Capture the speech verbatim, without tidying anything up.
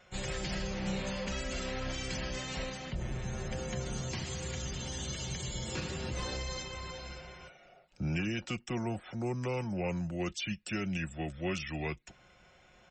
Ny tontolo finoana no hanomboantsika ny vaovao azo ato.